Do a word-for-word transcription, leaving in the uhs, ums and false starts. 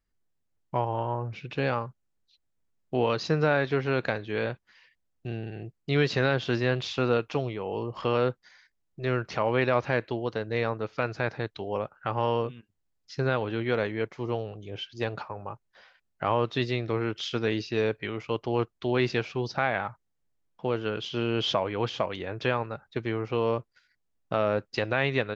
哦，是这样。我现在就是感觉，嗯，因为前段时间吃的重油和那种调味料太多的那样的饭菜太多了，然后嗯现在我就越来越注重饮食健康嘛，然后最近都是吃的一些，比如说多多一些蔬菜啊，或者是少油少盐这样的，就比如说，呃，简单一点的。